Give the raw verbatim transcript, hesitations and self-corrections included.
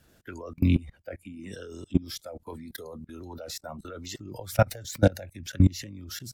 tygodni taki już całkowity odbiór uda się nam zrobić. Ostateczne takie przeniesienie już wszystkich